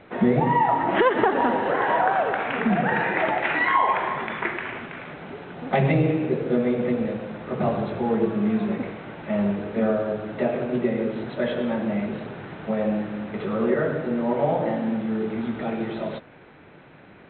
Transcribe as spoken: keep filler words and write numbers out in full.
Me? I think that the main thing that propels us forward is the music. And there are definitely days, especially matinees, when it's earlier than normal and you're, you've got to get yourself